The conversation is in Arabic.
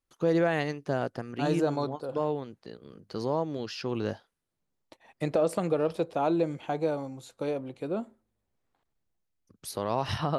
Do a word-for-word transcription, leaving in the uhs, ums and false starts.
التقوية دي بقى يعني انت تمرين عايزة مدة. ومواظبة وانتظام والشغل ده. انت اصلا جربت تتعلم حاجة موسيقية قبل كده؟ بصراحة